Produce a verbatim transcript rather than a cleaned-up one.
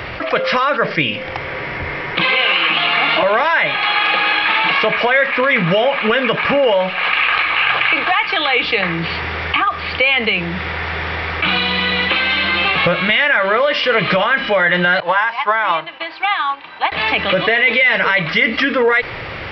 Photography. Alright. So player three won't win the pool. Congratulations. Outstanding. But man, I really should have gone for it in that last That's round. The end of this round. Let's take a but look. Then again, I did do the right